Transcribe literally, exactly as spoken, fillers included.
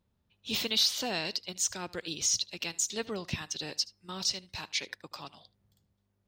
He finished third in Scarborough East against Liberal candidate Martin Patrick O'Connell.